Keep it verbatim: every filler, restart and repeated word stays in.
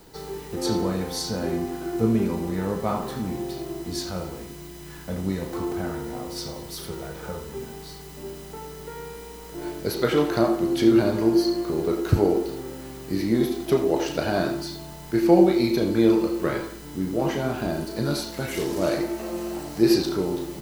It's a way of saying the meal we are about to eat is holy, and we are preparing ourselves for that holiness. A special cup with two handles, called a kvot, is used to wash the hands. Before we eat a meal of bread, we wash our hands in a special way. This is called